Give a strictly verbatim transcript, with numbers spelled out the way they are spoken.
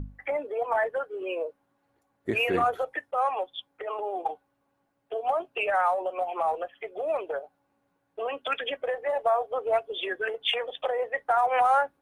render mais as linhas. Perfeito. E nós optamos pelo, por manter a aula normal na segunda, no intuito de preservar os duzentos dias letivos para evitar uma